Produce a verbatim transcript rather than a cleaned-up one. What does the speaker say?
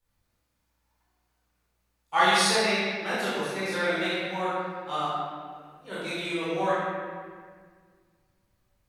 Are you setting mental goals, things that are gonna make it more, uh, you know, give you a more